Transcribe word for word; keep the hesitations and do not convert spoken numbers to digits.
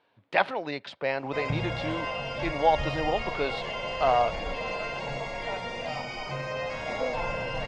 definitely expand where they needed to in Walt Disney World because uh,